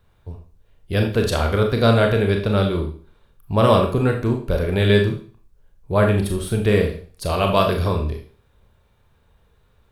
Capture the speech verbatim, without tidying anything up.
ఎంత జాగ్రత్తగా నాటిన విత్తనాలు మనం అనుకున్నట్టు పెరగనేలేదు. వాటిని చూస్తుంటే చాలా బాధగా ఉంది.